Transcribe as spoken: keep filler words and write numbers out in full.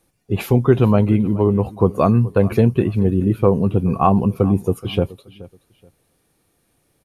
Ich funkelte mein Gegenüber noch kurz an, dann klemmte ich mir die Lieferung unter den Arm und verließ das Geschäft.